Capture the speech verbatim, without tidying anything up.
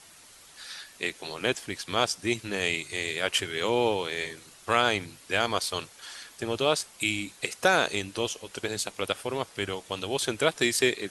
eh, como Netflix, más Disney, eh, H B O, eh, Prime de Amazon. Tengo todas y está en dos o tres de esas plataformas, pero cuando vos entraste dice